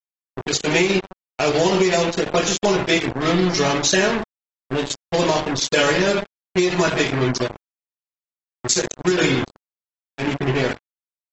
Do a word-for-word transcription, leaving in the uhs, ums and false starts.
Because for me, I want to be able to, if I just want a big room drum sound, and then pull them up in stereo, here's my big room drum. It's really easy, and you can hear it.